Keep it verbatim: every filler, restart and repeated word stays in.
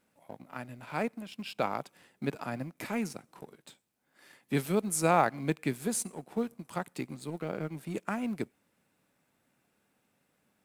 einen heidnischen Staat mit einem Kaiserkult. Wir würden sagen, mit gewissen okkulten Praktiken sogar irgendwie eingebaut.